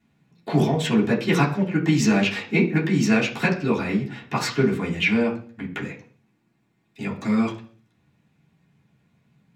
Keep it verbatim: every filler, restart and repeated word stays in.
courant sur le papier raconte le paysage, et le paysage prête l'oreille parce que le voyageur lui plaît. Et encore,